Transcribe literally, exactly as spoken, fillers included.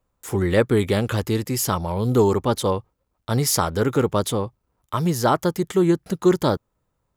फुडल्या पिळग्यांखातीर ती सांबाळून दवरपाचो आनी सादर करपाचो आमी जाता तितलो यत्न करतात.